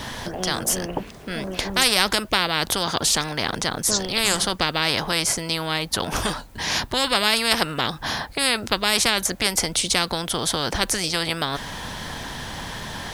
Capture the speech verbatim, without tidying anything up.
这样子，嗯，那也要跟爸爸做好商量，这样子，因为有时候爸爸也会是另外一种，不过爸爸因为很忙，因为爸爸一下子变成居家工作的时候，他自己就已经忙。